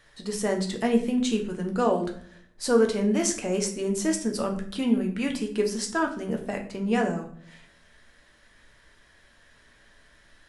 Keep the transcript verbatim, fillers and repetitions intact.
to descend to anything cheaper than gold, so that in this case the insistence on pecuniary beauty gives a startling effect in yellow.